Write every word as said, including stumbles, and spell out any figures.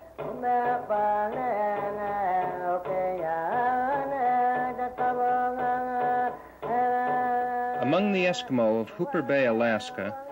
Among the Eskimo of Hooper Bay, Alaska,